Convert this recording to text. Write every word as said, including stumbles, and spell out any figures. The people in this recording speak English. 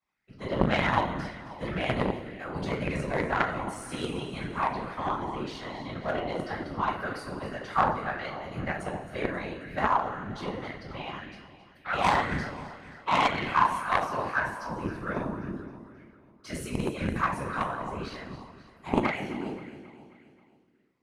that amount, the manual, which I think is very valuable to see the impact of colonization and what it has done to my folks who were the target of it. I think that's a very valid, legitimate demand. And, and it has also has to leave room to see the impacts of colonization. I mean, I think we